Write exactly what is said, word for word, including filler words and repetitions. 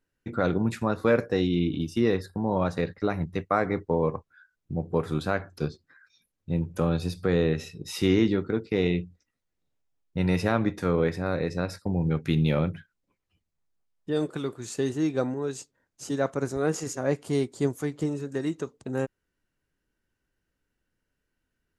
algo mucho más fuerte y, y sí, es como hacer que la gente pague por, como por sus actos. Entonces, pues sí, yo creo que en ese ámbito esa, esa es como mi opinión. Y aunque lo que usted dice, digamos, si la persona se sabe que quién fue quien hizo el delito, pena